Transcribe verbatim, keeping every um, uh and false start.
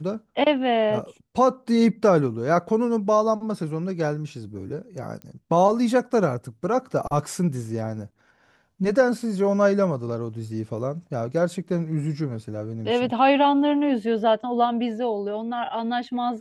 da ya, Evet. pat diye iptal oluyor. Ya konunun bağlanma sezonuna gelmişiz böyle. Yani bağlayacaklar artık. Bırak da aksın dizi yani. Neden sizce onaylamadılar o diziyi falan? Ya gerçekten üzücü mesela benim Evet, için. hayranlarını üzüyor zaten, olan bize oluyor. Onlar anlaşmazlık